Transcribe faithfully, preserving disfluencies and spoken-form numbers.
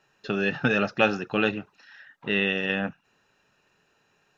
de, de las clases de colegio. Eh,